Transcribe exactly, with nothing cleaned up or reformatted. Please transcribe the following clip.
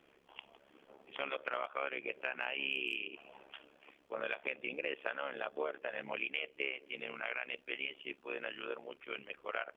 son los trabajadores que están ahí cuando la gente ingresa, ¿no? En la puerta, en el molinete, tienen una gran experiencia y pueden ayudar mucho en mejorar